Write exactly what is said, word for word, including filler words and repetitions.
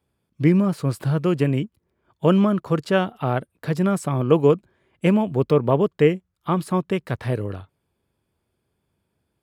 ᱵᱤᱢᱟᱹ ᱥᱚᱝᱥᱛᱷᱟ ᱫᱚ ᱡᱟᱹᱱᱤᱡ ᱚᱱᱢᱟᱱ ᱠᱷᱚᱨᱪᱟ ᱟᱨ ᱠᱷᱟᱡᱱᱟ ᱥᱟᱣ ᱞᱚᱜᱚᱫ ᱮᱢᱚᱜ ᱵᱚᱛᱚᱨ ᱵᱟᱵᱚᱫᱛᱮ ᱟᱢ ᱥᱟᱣᱛᱮ ᱠᱟᱛᱷᱟᱭ ᱨᱚᱲᱟ ᱾